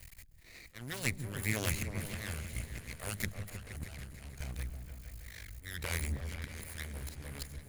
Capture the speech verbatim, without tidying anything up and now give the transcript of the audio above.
and really reveal a hidden layer in the architecture of how they weird diving frameworks and everything.